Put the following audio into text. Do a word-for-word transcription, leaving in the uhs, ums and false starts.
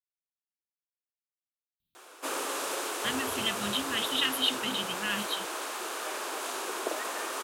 Ai, meu filho, é bom demais. Tu já assistiu Perdido em Marte?